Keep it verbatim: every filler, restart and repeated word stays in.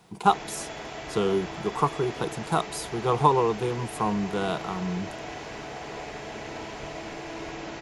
and cups. So your crockery, plates and cups, we got a whole lot of them from the um,